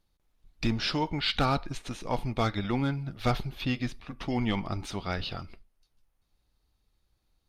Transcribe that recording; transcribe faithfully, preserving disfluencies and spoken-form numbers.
Dem Schurkenstaat ist es offenbar gelungen, waffenfähiges Plutonium anzureichern.